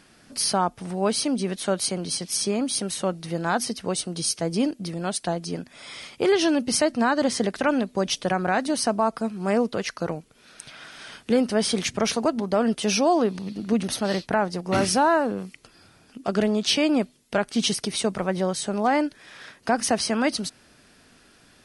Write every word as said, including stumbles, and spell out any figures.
WhatsApp восемь девятьсот семьдесят семь семьсот двенадцать восемьдесят один девяносто один. Или же написать на адрес электронной почты рамрадио собака мейл точка ру. Леонид Васильевич, прошлый год был довольно тяжелый. Будем смотреть правде в глаза. Ограничения, практически все проводилось онлайн. Как со всем этим?